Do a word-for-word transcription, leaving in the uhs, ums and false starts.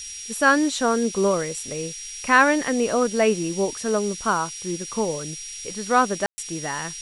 The sun shone gloriously. Karen and the old lady walked along the path through the corn. It was rather dusty there.